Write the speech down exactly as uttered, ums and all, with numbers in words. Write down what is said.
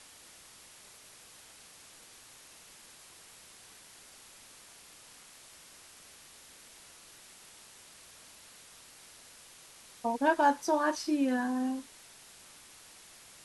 我快把它抓起来！